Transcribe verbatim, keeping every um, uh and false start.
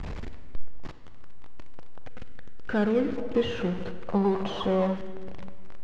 Король и Шут. Лучшее.